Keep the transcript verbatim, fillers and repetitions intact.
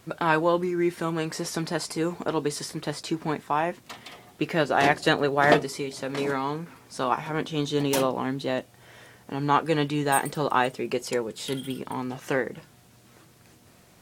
I will be refilming System Test two. It'll be System Test two point five because I accidentally wired the C H seventy wrong, so I haven't changed any of the alarms yet. And I'm not going to do that until the i three gets here, which should be on the third.